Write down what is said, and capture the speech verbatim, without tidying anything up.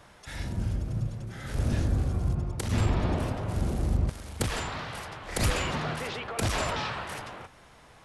Stratégique en approche.